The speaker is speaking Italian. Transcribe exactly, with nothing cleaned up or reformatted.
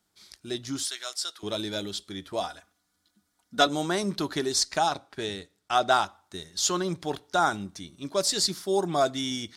le giuste calzature a livello spirituale. Dal momento che le scarpe adatte sono importanti in qualsiasi forma di